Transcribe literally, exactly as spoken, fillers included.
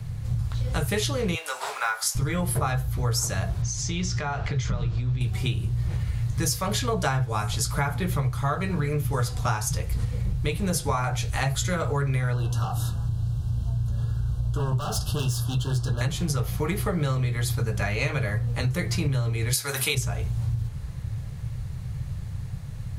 Officially named the Luminox three oh five four set, see Scott Cottrell U V P. This functional dive watch is crafted from carbon-reinforced plastic, making this watch extraordinarily tough. The robust case features dimensions of forty-four millimeters for the diameter and thirteen millimeters for the case height.